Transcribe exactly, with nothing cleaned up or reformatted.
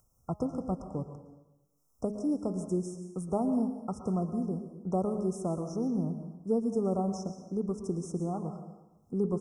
а только под код. Такие, как здесь, здания, автомобили, дороги и сооружения я видела раньше либо в телесериалах, либо в